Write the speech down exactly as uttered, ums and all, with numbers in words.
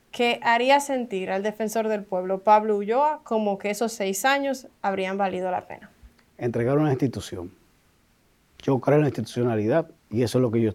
que haría sentir al defensor del pueblo, Pablo Ulloa, como que esos seis años habrían valido la pena? Entregar una institución. Yo creo en la institucionalidad y eso es lo que yo